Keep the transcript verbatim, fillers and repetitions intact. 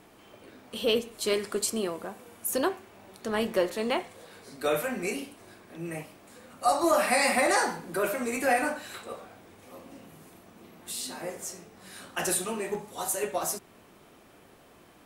हे चल, कुछ नहीं होगा। सुनो, तुम्हारी गर्लफ्रेंड है? गर्लफ्रेंड मेरी? नहीं। अब है है ना, गर्लफ्रेंड मेरी तो है ना, शायद से। अच्छा सुनो, मेरे को बहुत सारे पास